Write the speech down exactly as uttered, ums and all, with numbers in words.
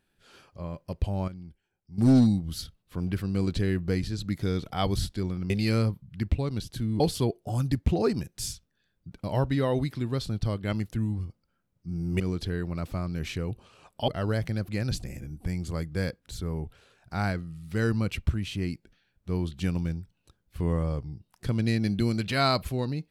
uh, upon moves from different military bases, because I was still in many uh, deployments to also on deployments. R B R Weekly Wrestling Talk got me through military when I found their show, Iraq and Afghanistan and things like that. So I very much appreciate those gentlemen for um, coming in and doing the job for me.